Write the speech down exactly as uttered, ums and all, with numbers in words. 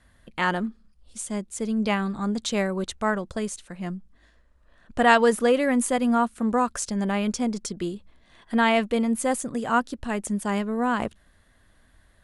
Adam, he said, sitting down on the chair which Bartle placed for him. But I was later in setting off from Broxton than I intended to be, and I have been incessantly occupied since I have arrived.